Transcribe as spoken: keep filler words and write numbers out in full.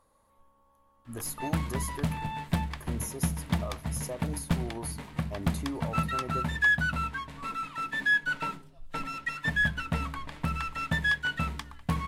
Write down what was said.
The school district consists of seven schools and two alternative